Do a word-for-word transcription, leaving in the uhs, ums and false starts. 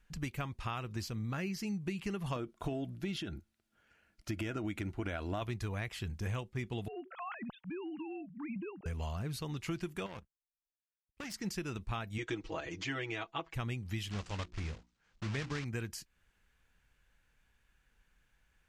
to become part of this amazing beacon of hope called Vision. Together we can put our love into action to help people of all types build or rebuild their lives on the truth of God. Please consider the part you can play during our upcoming Vision-a-thon appeal, remembering that it's